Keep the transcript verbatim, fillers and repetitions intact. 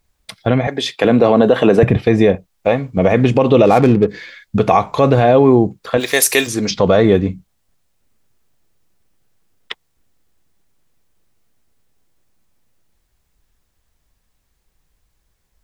فانا ما بحبش الكلام ده، وانا داخل اذاكر فيزياء فاهم. ما بحبش برضو الالعاب اللي ب- بتعقدها قوي وبتخلي فيها سكيلز مش طبيعيه دي.